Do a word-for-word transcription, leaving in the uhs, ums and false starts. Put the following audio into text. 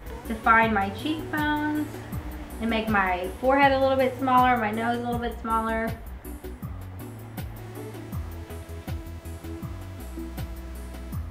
define my cheekbones and make my forehead a little bit smaller, my nose a little bit smaller.